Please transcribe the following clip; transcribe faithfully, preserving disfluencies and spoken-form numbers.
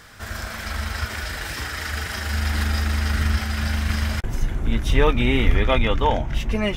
이 지역이 외곽이어도 시키는